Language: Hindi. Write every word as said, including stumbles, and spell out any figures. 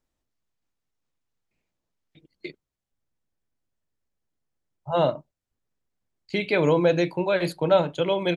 हाँ ठीक है ब्रो, मैं देखूंगा इसको ना। चलो मेरे